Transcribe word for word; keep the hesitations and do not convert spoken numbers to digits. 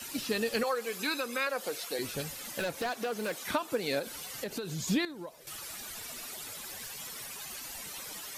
in order to do the manifestation, and if that doesn't accompany it, it's a zero.